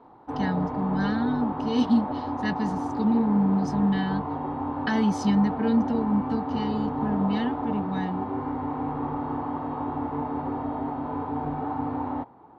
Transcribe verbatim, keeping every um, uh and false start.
Quedamos como, ah, ok. O sea, pues es como, no sé, una adición de pronto, un toque ahí colombiano, pero igual